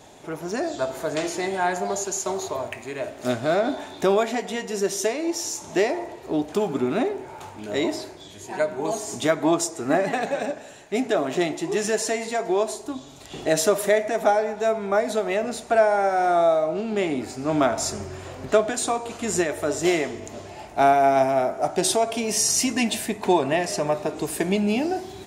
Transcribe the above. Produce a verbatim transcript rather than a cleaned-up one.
Pra fazer? Dá pra fazer em cem reais numa sessão só, direto. Uhum. Então hoje é dia dezesseis de outubro, né? Não, é isso? dezesseis de agosto. De agosto, né? Então, gente, dezesseis de agosto, essa oferta é válida mais ou menos para um mês, no máximo. Então, o pessoal que quiser fazer, a, a pessoa que se identificou, né? Essa é uma tatu feminina,